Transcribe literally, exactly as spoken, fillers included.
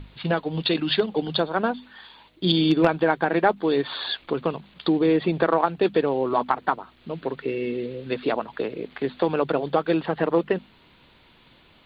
medicina con mucha ilusión, con muchas ganas, y durante la carrera pues pues bueno, tuve ese interrogante, pero lo apartaba, ¿no? Porque decía, bueno, que, que esto me lo preguntó aquel sacerdote